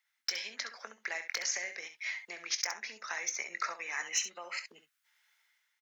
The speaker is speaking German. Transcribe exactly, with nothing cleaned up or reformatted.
Der Hintergrund bleibt derselbe, nämlich Dumpingpreise in koreanischen Werften.